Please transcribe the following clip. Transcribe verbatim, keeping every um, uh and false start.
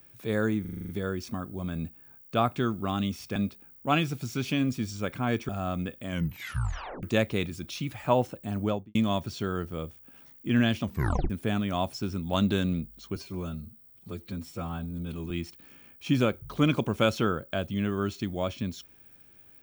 Very, very smart woman, Doctor Ronnie Stent. Ronnie's a physician, she's a psychiatrist, um, and for a decade is the Chief Health and Wellbeing Officer of, of International and Family Offices in London, Switzerland, Liechtenstein, in the Middle East. She's a clinical professor at the University of Washington.